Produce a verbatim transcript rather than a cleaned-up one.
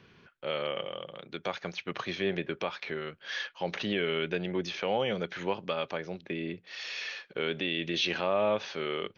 euh, de parcs un petit peu privés, mais de parcs euh, remplis euh, d'animaux différents. Et on a pu voir, bah, par exemple, des, euh, des, des girafes, euh,